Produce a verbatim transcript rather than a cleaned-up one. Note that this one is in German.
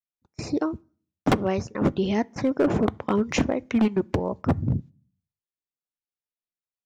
Sie verweisen auf die Herzöge von Braunschweig-Lüneburg.